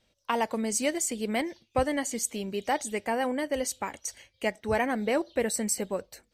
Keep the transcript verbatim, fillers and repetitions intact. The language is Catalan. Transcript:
A la comissió de seguiment poden assistir invitats de cada una de les parts, que actuaran amb veu però sense vot.